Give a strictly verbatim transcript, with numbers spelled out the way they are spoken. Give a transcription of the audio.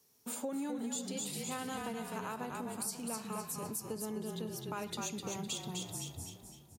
Euphonium entsteht ferner bei der Verarbeitung fossiler Harze, insbesondere des baltischen Bernsteins.